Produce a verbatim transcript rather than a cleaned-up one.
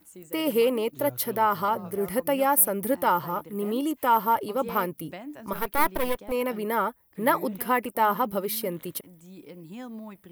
तेः नेत्रच्छदाः दृढतया सन्धृताः निमीलिताः इव भान्ति, महता प्रयत्नेन विना न उद्घाटिताः भविष्यन्ति च।